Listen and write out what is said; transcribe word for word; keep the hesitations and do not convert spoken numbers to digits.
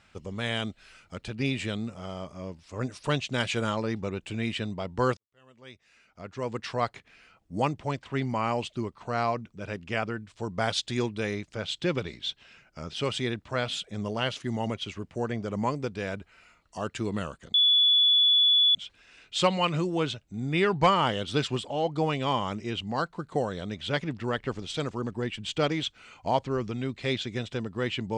The man, a Tunisian uh, of French nationality, but a Tunisian by birth, apparently, uh, drove a truck one point three miles through a crowd that had gathered for Bastille Day festivities. Uh, Associated Press, in the last few moments, is reporting that among the dead are two Americans. Someone who was nearby as this was all going on is Mark Krikorian, Executive Director for the Center for Immigration Studies, author of the new case against immigration.